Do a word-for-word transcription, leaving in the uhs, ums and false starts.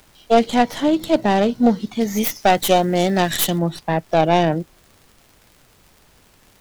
شرکت‌هایی که برای محیط زیست و جامعه نقش مثبت دارند